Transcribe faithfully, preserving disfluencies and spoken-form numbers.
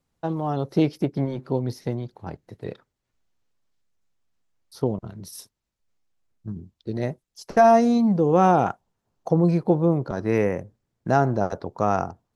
あもうあの定期的に行くお店にいっこ入ってて。そうなんです。うん、でね、北インドは小麦粉文化で、なんだとか、